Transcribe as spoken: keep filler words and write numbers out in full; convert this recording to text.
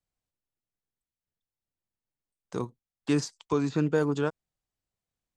तो किस पोजीशन पे है गुजरात?